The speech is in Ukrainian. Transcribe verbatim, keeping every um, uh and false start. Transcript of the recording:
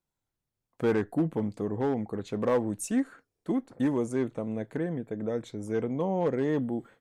перекупом торговим, коротше, брав у цих тут і возив там на Крим і так далі. Зерно, рибу,